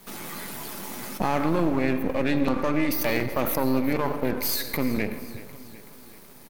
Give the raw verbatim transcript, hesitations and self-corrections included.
Arlywydd o'r Unol Daleithiau Bartholomew Roberts, Cymru.